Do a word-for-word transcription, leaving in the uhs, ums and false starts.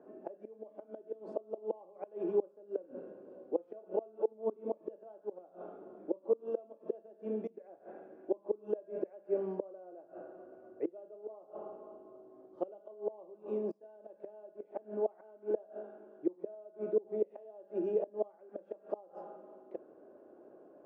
هدي محمد صلى الله عليه وسلم، وشر الأمور محدثاتها، وكل محدثة بدعة، وكل بدعة ضلالة. عباد الله، خلق الله الإنسان كادحا وعاملا يكابد في حياته أنواع المشقات